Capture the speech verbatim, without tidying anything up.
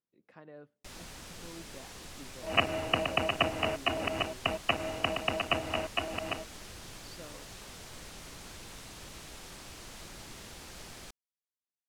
kind of so